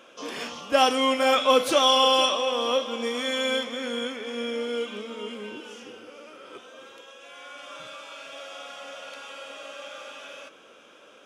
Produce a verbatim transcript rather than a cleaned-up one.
درون اتاق نیست.